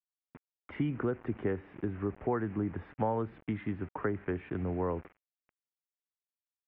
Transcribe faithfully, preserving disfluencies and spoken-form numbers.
T. glypticus is reportedly the smallest species of crayfish in the world.